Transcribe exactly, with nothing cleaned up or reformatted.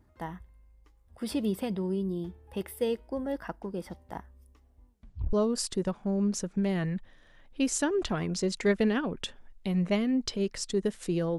구십이 세 노인이 백 세의 꿈을 갖고 계셨다. Close to the homes of men, he sometimes is driven out and then takes to the field